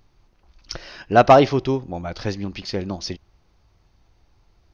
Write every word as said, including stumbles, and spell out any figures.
L'appareil photo, bon bah treize millions de pixels, non, c'est